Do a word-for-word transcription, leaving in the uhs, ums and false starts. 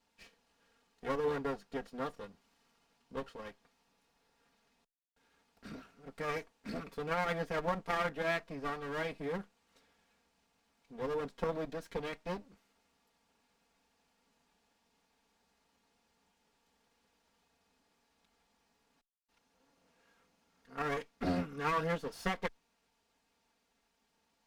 The other one does gets nothing. Looks like. Okay, so now I just have one power jack. He's on the right here. The other one's totally disconnected. Alright, now here's a second.